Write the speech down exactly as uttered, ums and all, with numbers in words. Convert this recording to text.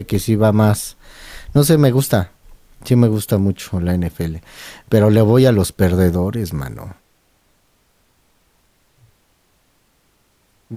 que sí va más, no sé, me gusta, sí me gusta mucho la N F L, pero le voy a los perdedores, mano.